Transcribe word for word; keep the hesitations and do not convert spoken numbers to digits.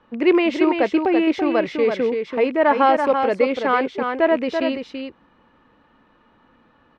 अग्रिमेषु कतिपयेषु वर्षेषु हैदरः स्वप्रदेशान् उत्तरदिशि